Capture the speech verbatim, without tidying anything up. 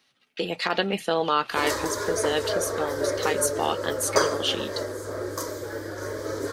The Academy Film Archive has preserved his films "Tight Spot" and "Scandal Sheet".